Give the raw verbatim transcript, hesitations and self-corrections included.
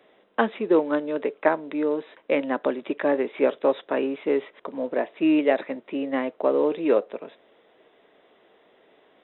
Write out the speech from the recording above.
Ha sido un año de cambios en la política de ciertos países como Brasil, Argentina, Ecuador y otros.